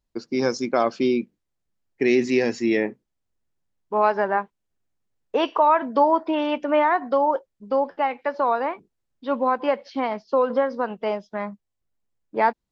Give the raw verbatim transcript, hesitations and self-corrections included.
उसकी हंसी काफी क्रेजी हंसी है। बहुत ज्यादा। एक और दो थे तुम्हें याद, दो दो कैरेक्टर्स और हैं जो बहुत ही अच्छे हैं, सोल्जर्स बनते हैं इसमें, याद